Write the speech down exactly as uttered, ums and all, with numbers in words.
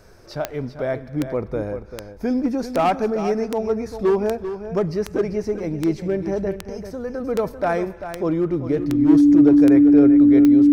अच्छा इम्पैक्ट भी पड़ता है। फिल्म की जो स्टार्ट है मैं ये नहीं कहूंगा कि स्लो है, बट जिस तरीके से एक एंगेजमेंट है that takes a little bit of time for you to get used to the character, to get used